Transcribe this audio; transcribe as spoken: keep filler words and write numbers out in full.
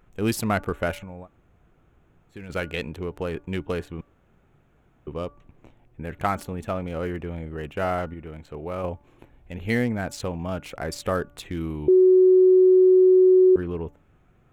at least in my professional life. As soon as I get into a place, new place, move up, and they're constantly telling me, oh, you're doing a great job, you're doing so well. And hearing that so much, I start to every little